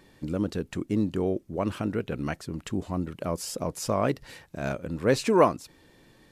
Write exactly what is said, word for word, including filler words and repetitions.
Limited to indoor one hundred and maximum two hundred outs- outside uh, and restaurants.